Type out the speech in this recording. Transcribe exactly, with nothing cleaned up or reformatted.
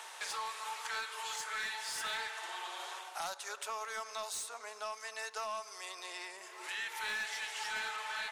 Adiutorium nostrum in nomine Domini. Vi feci cielo